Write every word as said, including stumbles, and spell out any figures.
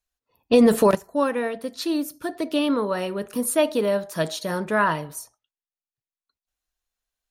In the fourth quarter, the Chiefs put the game away with consecutive touchdown drives.